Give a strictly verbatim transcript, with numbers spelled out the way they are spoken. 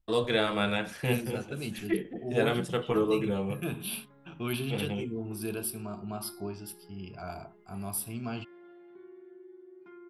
Holograma, né? Exatamente. Hoje a Geralmente era gente por já tem. holograma. Hoje a gente já tem, Uhum. vamos dizer assim, uma- umas coisas que a, a nossa imaginação